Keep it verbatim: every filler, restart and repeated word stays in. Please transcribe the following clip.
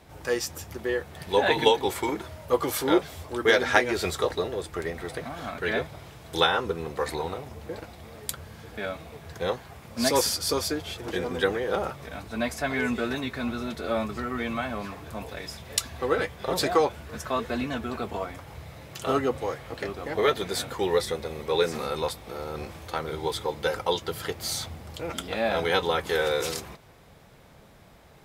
taste the beer. Local yeah, local food. Local food. Yeah. We had haggis in Scotland. It was pretty interesting. Ah, okay. Pretty good. Lamb in Barcelona. Yeah. Yeah. Yeah. Next sausage in, in Germany. Yeah. Yeah. The next time you're in Berlin, you can visit uh, the brewery in my home home place. Oh really? What's oh, it yeah. called? It's called Berliner Bürgerbräu. Bürgerbräu. Okay. Yeah. We went to this cool restaurant in Berlin uh, last uh, time. It was called Der Alte Fritz. Yeah. yeah. And we had like a